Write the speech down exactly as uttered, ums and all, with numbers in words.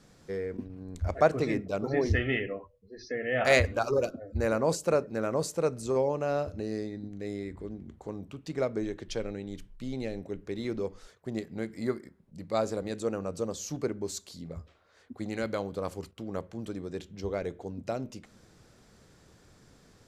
Ehm, a Eh, parte che così, da così noi, sei vero, così sei reale. eh, da- allora, Eh, nella nostra, nella nostra zona, nei- nei- con, con tutti i club che c'erano in Irpinia in quel periodo, quindi noi- io di base la mia zona è una zona super boschiva, quindi noi abbiamo avuto la fortuna appunto di poter giocare con tanti